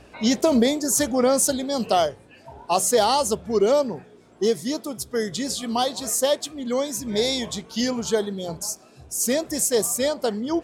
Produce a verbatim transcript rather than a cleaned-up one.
e também de segurança alimentar. A Ceasa, por ano, evita o desperdício de mais de sete milhões e meio de quilos de alimentos, cento e sessenta mil